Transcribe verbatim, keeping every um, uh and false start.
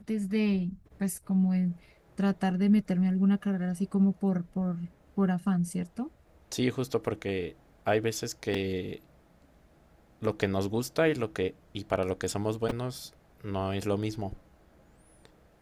antes de, pues, como de tratar de meterme a alguna carrera así como por, por, por afán, ¿cierto? Sí, justo porque hay veces que lo que nos gusta y lo que y para lo que somos buenos no es lo mismo.